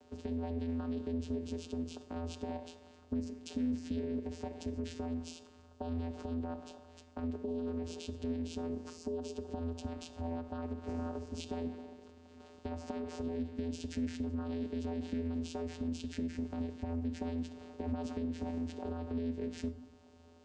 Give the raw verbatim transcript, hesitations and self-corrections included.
generating money into existence faster with too few effective restraints on their conduct, and all the rest of doing so forced upon the taxpayer by the power of the state. Now thankfully, the institution of money is a human social institution and it can be changed, or has been changed, and I believe it should